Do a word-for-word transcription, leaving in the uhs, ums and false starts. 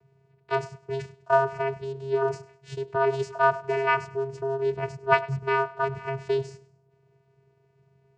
Just with all her videos, she polished off the last one with a slight smile on her face.